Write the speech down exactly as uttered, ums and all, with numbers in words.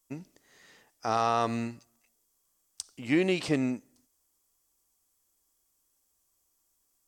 Um, uni can